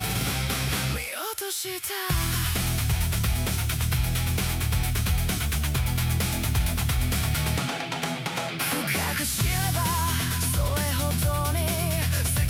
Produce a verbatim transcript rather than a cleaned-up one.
見落とした深く知ればそれほどに